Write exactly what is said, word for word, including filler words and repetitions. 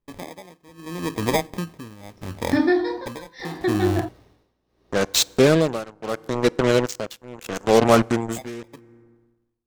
Ya ciddi anlamda hani Burak Bey'in getirmeleri saçmaymış yani. Normal dümdüz bir